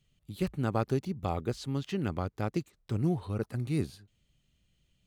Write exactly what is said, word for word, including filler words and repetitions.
یتھ نباتٲتی باغس منٛز چھ نباتاتٕکۍ تنوع حیرت انگیز ۔